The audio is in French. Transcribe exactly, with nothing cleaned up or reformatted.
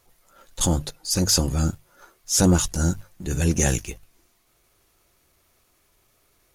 trente, cinq cent vingt Saint-Martin-de-Valgalgues